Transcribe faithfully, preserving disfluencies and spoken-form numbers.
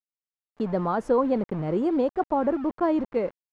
இந்த மாசம் எனக்கு நிறைய மேக்கப் ஆர்டர் புக் ஆயிருக்கு.